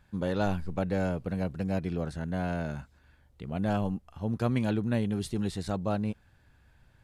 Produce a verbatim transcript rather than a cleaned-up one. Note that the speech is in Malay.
Baiklah, kepada pendengar-pendengar di luar sana, di mana Homecoming Alumni Universiti Malaysia Sabah ni